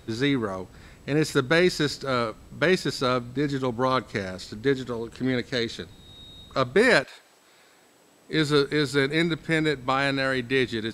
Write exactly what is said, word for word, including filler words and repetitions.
zero. And it's the basis, uh, basis of digital broadcast, digital communication. A bit is, a, is an independent binary digit. It's